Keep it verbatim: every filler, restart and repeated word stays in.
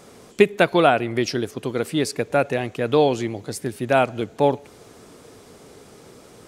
Spettacolari invece le fotografie scattate anche ad Osimo, Castelfidardo e Porto